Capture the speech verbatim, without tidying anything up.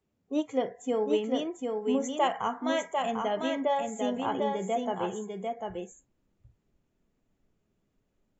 Nikhil Tiowemin, Mustaq Ahmad, and Davinder Singh are in the database.